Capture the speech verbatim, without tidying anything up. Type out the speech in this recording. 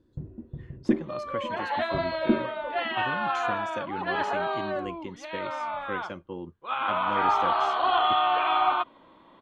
Second last question just before we go. Are there any trends that you're noticing in the LinkedIn space? For example, I've noticed that